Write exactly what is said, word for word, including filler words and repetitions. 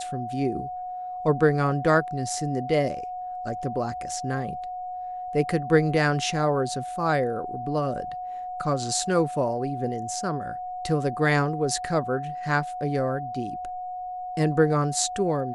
objects from view, or bring on darkness in the day, like the blackest night. They could bring down showers of fire or blood, cause a snowfall even in summer, till the ground was covered half a yard deep, and bring on storms